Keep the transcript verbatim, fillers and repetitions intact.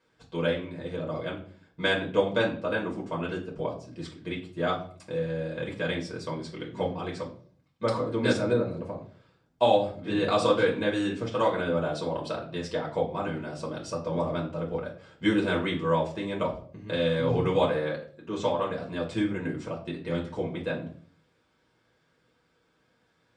stå regn hela dagen. Men de väntade ändå fortfarande lite på att det, det riktiga, eh, riktiga regnsäsongen skulle komma. Liksom. Men de missade den i alla fall? Ja, vi, alltså, det, när vi, första dagarna vi var där så var de så här, det ska komma nu när som helst. Så att de bara väntade på det. Vi gjorde en river rafting en dag. Mm. Eh, och då, var det, då sa de det att ni har tur nu för att det, det har inte kommit än.